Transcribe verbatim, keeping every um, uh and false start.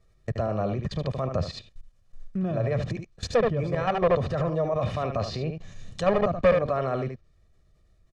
τα analytics με το fantasy. Ναι. Δηλαδή αυτή είναι άλλο το φτιάχνω μια ομάδα fantasy και άλλο τα παίρνω τα analytics.